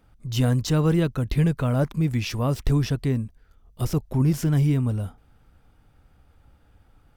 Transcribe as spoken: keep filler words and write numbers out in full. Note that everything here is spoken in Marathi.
ज्यांच्यावर या कठीण काळात मी विश्वास ठेवू शकेन असं कुणीच नाहीये मला.